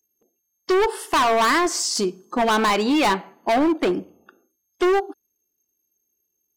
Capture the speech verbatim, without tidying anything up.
Tu falaste com a Maria ontem? Tu